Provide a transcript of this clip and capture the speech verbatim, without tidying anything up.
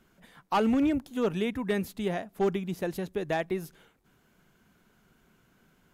aluminium की जो relative density है फोर डिग्री सेल्सियस पे दैट इज